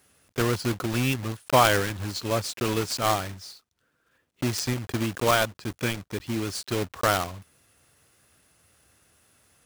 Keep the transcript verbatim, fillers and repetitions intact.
There was a gleam of fire in his lustreless eyes. He seemed to be glad to think that he was still proud.